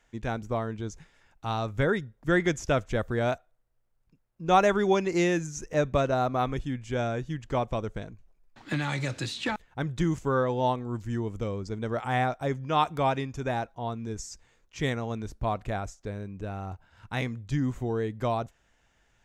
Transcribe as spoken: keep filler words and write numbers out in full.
many times with oranges. Uh, very, very good stuff, Jeffrey. Uh, not everyone is, uh, but um, I'm a huge, uh, huge Godfather fan. And now I got this job. I'm due for a long review of those. I've never, I, I've not got into that on this channel and this podcast, and uh, I am due for a God.